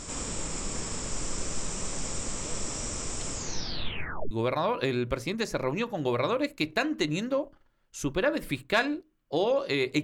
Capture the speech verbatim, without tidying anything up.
El gobernador, el presidente se reunió con gobernadores que están teniendo superávit fiscal o eh,